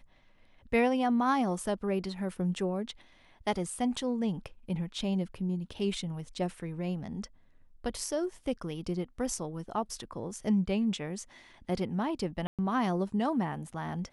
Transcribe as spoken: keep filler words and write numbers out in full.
Barely a mile separated her from George, that essential link in her chain of communication with Geoffrey Raymond. But so thickly did it bristle with obstacles and dangers that it might have been a mile of no man's land